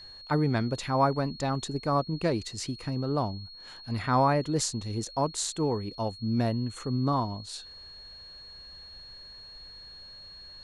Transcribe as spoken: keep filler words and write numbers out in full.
I remembered how I went down to the garden gate as he came along, and how I had listened to his odd story of men from Mars.